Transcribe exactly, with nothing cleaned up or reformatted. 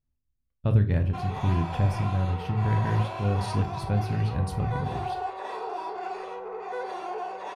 Other gadgets included chassis-mounted shin breakers, oil slick dispensers, and smoke removers.